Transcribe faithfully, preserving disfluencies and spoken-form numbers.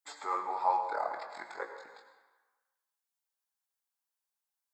external hard drive detected.